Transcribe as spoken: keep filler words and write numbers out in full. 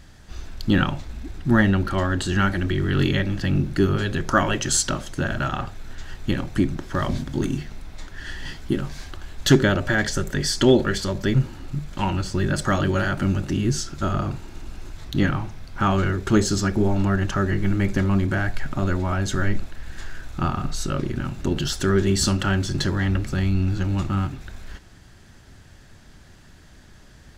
you know, random cards. They're not going to be really anything good. They're probably just stuff that, uh, you know, people probably, you know, took out of packs that they stole or something. Honestly, that's probably what happened with these. Uh, you know, how are places like Walmart and Target going to make their money back otherwise, right? Uh, so, you know, they'll just throw these sometimes into random things and whatnot.